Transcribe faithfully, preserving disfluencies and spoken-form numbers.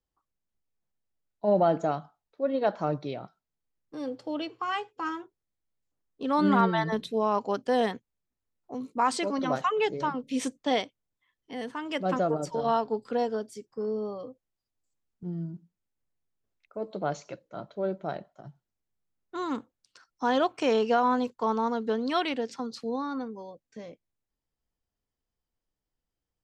어, 맞아. 토리가 닭이야. 응, 도리 파이탄. 이런 음, 라면을 좋아하거든. 어, 맛이 그것도 그냥 맛있지. 삼계탕 비슷해. 예, 맞아, 삼계탕도 맞아. 좋아하고 그래가지고. 음, 그것도 맛있겠다. 토리파에탄. 응. 아, 이렇게 얘기하니까 나는 면 요리를 참 좋아하는 것 같아.